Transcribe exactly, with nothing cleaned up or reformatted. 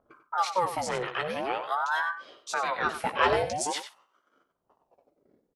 Für seine Anhänger, sondern auch für alle nicht.